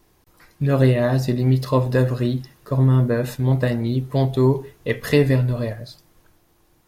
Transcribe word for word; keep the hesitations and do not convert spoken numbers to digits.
Noréaz est limitrophe d'Avry, Corminboeuf, Montagny, Pontault et Prez-vers-Noréaz.